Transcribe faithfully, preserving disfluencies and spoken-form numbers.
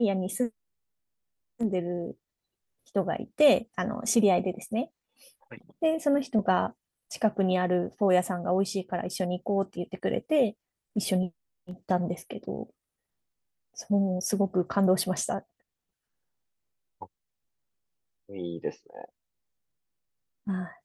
アに住んでる人がいて、あの知り合いでですね。はい、で、その人が近くにあるフォー屋さんが美味しいから一緒に行こうって言ってくれて、一緒に行ったんですけど、そう、すごく感動しました。いいですね。はい。